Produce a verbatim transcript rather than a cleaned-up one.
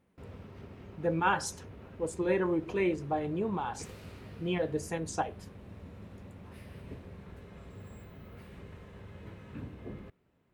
The mast was later replaced by a new mast near the same site.